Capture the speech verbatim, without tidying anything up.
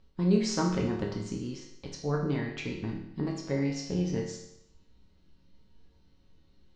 I knew something of the disease, its ordinary treatment, and its various phases.